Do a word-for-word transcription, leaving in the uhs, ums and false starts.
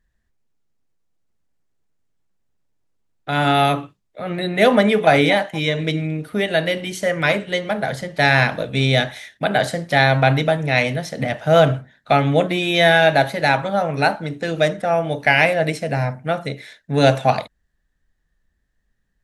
À, nếu mà như vậy á, thì mình khuyên là nên đi xe máy lên bán đảo Sơn Trà, bởi vì à, bán đảo Sơn Trà bạn đi ban ngày nó sẽ đẹp hơn. Còn muốn đi à, đạp xe đạp đúng không, lát mình tư vấn cho một cái là đi xe đạp, nó thì vừa thoải